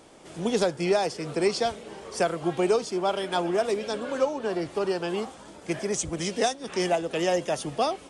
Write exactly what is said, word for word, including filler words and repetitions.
Muchas actividades, entre ellas se recuperó y se va a reinaugurar la vivienda número uno de la historia de Memín, que tiene cincuenta y siete años, que es la localidad de Casupá.